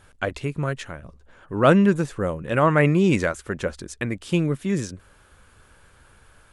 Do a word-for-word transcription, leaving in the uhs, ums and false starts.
I take my child, run to the throne, and on my knees ask for justice, and the king refuses.